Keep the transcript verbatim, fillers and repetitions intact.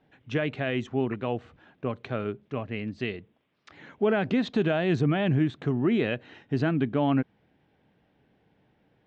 j k's world of golf dot co dot n z. Well, our guest today is a man whose career has undergone